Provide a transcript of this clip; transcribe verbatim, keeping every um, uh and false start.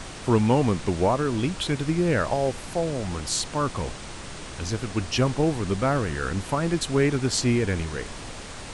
For a moment, the water leaps into the air, all foam and sparkle, as if it would jump over the barrier and find its way to the sea at any rate.